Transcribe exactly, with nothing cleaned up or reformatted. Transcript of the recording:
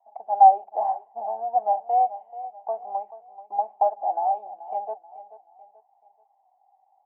que son adictas. Entonces se me hace pues muy, muy fuerte, ¿no? Y siento